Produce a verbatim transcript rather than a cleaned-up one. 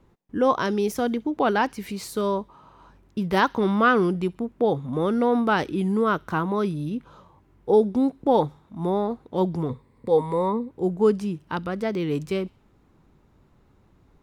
Lo àmì ìsọdipúpọ̀ láti fi sọ ìdá kan márùn-ún di púpọ̀ mọ́ nọ́mbà inú àkámọ́ yìí. Ogún pọ̀ mọ́ ọgbọ̀n pọ̀ mọ́ ogójì, àbájáde rẹ̀ jẹ́